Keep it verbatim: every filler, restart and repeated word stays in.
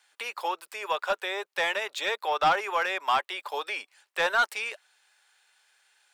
માટી ખોદતી વખતે તેણે જે કોદાળી વડે માટી ખોદી તેનાથી